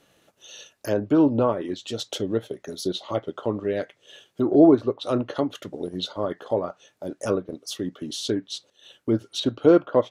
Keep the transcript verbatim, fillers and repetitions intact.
And Bill Nighy is just terrific as this hypochondriac who always looks uncomfortable in his high collar and elegant three-piece suits, with superb costumes